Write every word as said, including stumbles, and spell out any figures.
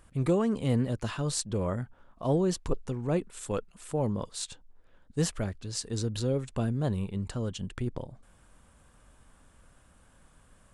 In going in at the house door, always put the right foot foremost. This practice is observed by many intelligent people.